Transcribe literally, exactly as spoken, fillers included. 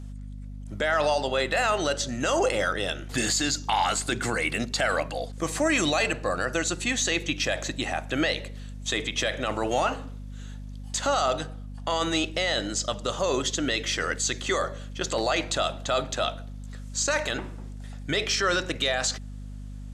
Barrel all the way down lets no air in. This is Oz the Great and Terrible. Before you light a burner, there's a few safety checks that you have to make. Safety check number one, tug on the ends of the hose to make sure it's secure. Just a light tug, tug, tug. Second, make sure that the gas